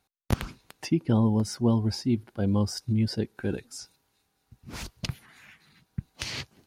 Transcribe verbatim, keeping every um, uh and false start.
Tikal was well received by most music critics.